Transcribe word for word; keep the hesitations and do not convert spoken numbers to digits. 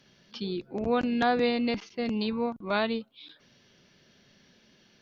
t uwo na bene se ni bo bari